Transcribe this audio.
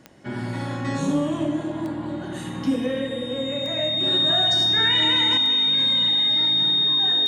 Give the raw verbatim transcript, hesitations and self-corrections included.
Who gave you the strength